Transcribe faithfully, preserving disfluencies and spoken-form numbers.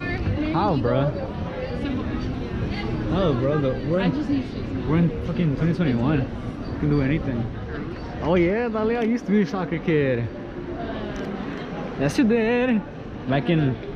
How, bro? Oh, bro, the, we're in, we're in fucking twenty twenty-one. You can do anything. Oh yeah, Dali, I used to be a soccer kid. Yes, you did. Back in